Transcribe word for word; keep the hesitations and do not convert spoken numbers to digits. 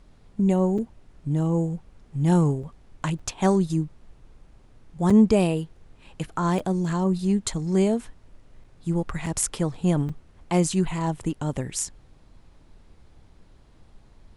No, no, no, I tell you. One day, if I allow you to live, you will perhaps kill him as you have the others.